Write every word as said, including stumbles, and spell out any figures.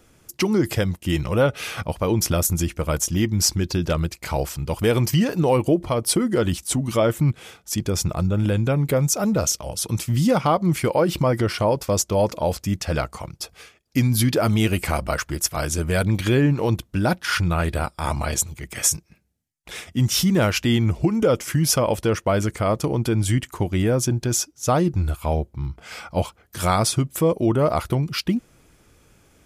Dschungelcamp gehen, oder? Auch bei uns lassen sich bereits Lebensmittel damit kaufen. Doch während wir in Europa zögerlich zugreifen, sieht das in anderen Ländern ganz anders aus. Und wir haben für euch mal geschaut, was dort auf die Teller kommt. In Südamerika beispielsweise werden Grillen und Blattschneiderameisen gegessen. In China stehen Hundertfüßer auf der Speisekarte und in Südkorea sind es Seidenraupen. Auch Grashüpfer oder, Achtung, Stink